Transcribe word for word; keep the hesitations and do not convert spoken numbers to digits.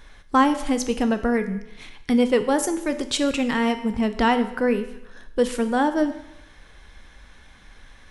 Life has become a burden, and if it wasn't for the children I would have died of grief, but for love of